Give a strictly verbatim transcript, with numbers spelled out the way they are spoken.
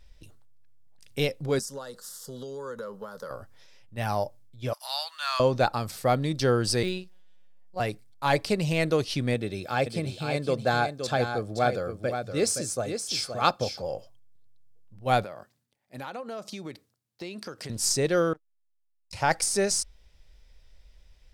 It was like Florida weather. Now, you all know that I'm from New Jersey. Like, I can handle humidity. I can handle I can that handle type, that of weather, type of but weather. This but is like this tropical is like... weather. And I don't know if you would think or consider Texas